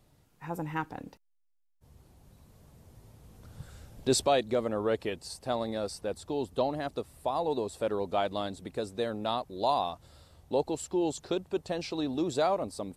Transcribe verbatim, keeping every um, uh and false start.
hasn't happened. Despite Governor Ricketts telling us that schools don't have to follow those federal guidelines because they're not law, local schools could potentially lose out on some